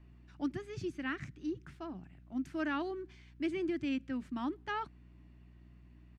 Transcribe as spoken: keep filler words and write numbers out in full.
Und das ist uns recht eingefahren. Und vor allem, wir sind ja dort auf Manta.